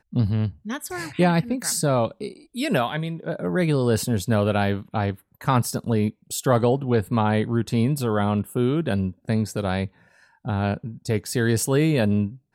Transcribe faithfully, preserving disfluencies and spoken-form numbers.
Mm-hmm. And that's where I'm yeah, I think from. so. You know, I mean, uh, regular listeners know that I've I've constantly struggled with my routines around food and things that I uh, take seriously, and